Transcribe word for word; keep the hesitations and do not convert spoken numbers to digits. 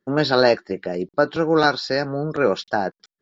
Només elèctrica i pot regular-se amb un reòstat.